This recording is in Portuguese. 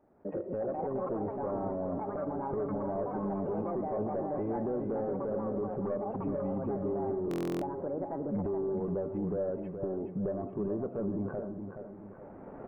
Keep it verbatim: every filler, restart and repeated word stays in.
Era por posição hormonal feminina, por causa da perda da, da mudança do hábito de vida, do, do, da vida, tipo, da natureza para a vida em casa.